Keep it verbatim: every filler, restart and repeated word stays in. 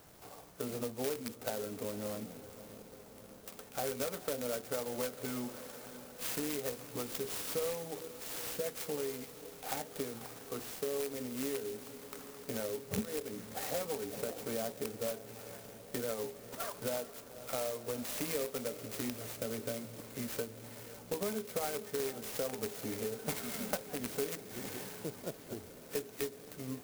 There's an avoidance pattern going on. I had another friend that I traveled with who, she had, was just so sexually active for so many years, you know, really heavily sexually active that, you know, that uh, when she opened up to Jesus and everything, he said, we're going to try a period of celibacy here. You see? It, it,